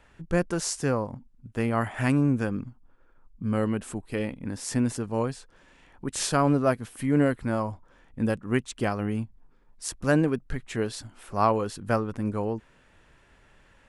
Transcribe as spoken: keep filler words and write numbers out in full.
Better still, they are hanging them, murmured Fouquet in a sinister voice, which sounded like a funeral knell in that rich gallery, splendid with pictures, flowers, velvet and gold.